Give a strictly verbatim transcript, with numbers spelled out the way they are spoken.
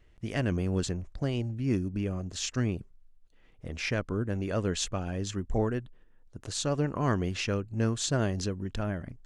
The enemy was in plain view beyond the stream, and Shepard and the other spies reported that the Southern army showed no signs of retiring.